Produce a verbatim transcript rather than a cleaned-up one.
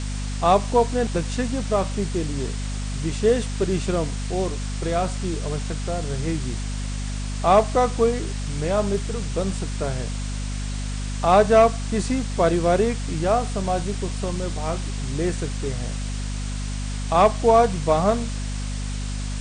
आपको अपने लक्ष्य की प्राप्ति के लिए विशेष परिश्रम और प्रयास की आवश्यकता रहेगी। आपका कोई नया मित्र बन सकता है। आज आप किसी पारिवारिक या सामाजिक उत्सव में भाग ले सकते हैं। आपको आज वाहन